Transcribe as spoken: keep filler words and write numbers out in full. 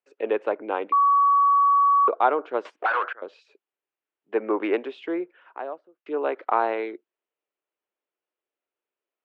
and it's like ninety. So I don't trust. I don't trust the movie industry. I also feel like I